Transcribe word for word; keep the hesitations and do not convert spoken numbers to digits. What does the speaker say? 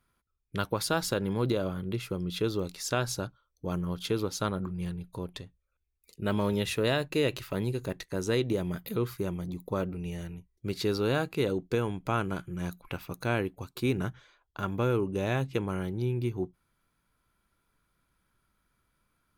na kwa sasa ni moja ya waandishi wa michezo wa kisasa wanaochezwa sana duniani kote, na maonyesho yake yakifanyika katika zaidi ya maelfu ya majukwaa duniani. Michezo yake ya upeo mpana na ya kutafakari kwa kina, ambayo lugha yake mara nyingi hu